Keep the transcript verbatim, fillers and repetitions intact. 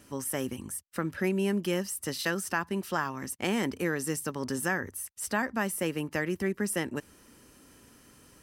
Full savings. From premium gifts to show-stopping flowers and irresistible desserts. Start by saving thirty-three percent with